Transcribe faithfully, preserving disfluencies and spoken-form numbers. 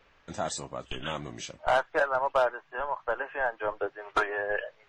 تر صحبت کنید. ممنون میشم. عرض کردم ما بررسی ها مختلفی انجام دادیم روی این